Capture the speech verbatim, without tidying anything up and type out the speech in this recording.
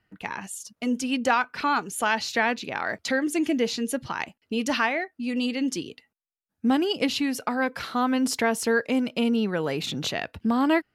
podcast. Indeed.com slash strategy hour. Terms and conditions apply. Need to hire? You need Indeed. Money issues are a common stressor in any relationship. Monarch